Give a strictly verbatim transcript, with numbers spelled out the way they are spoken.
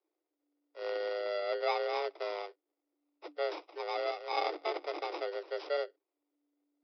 Et également que tu peux travailler n'importe quand quelque chose.